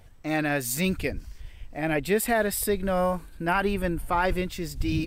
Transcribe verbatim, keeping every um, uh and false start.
and a zinkin. And I just had a signal not even five inches deep